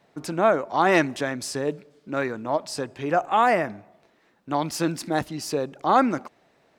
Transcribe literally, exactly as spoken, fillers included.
to know. I am, James said. No, you're not, said Peter. I am. Nonsense, Matthew said. I'm the